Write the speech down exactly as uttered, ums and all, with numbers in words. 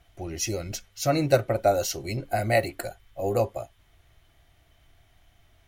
posicions són interpretades sovint a Amèrica, Europa.